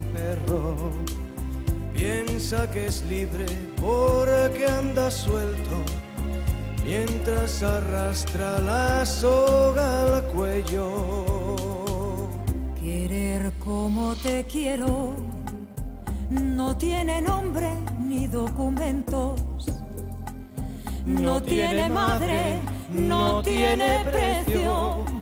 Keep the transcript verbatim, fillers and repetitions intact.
Perro piensa que es libre porque anda suelto, mientras arrastra la soga al cuello. Querer como te quiero no tiene nombre ni documentos, no tiene madre, no tiene precio.